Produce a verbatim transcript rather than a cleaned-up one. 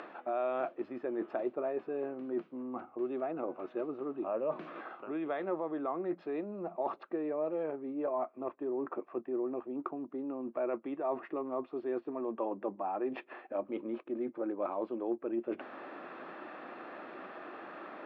Äh, es ist eine Zeitreise mit dem Rudi Weinhofer. Servus Rudi. Hallo. Rudi Weinhofer habe ich lange nicht gesehen, achtziger Jahre, wie ich nach Tirol, von Tirol nach Wien gekommen bin und bei Rapid aufgeschlagen habe, das erste Mal unter Otto Baric. Er hat mich nicht geliebt, weil ich war Haus- und Operitter.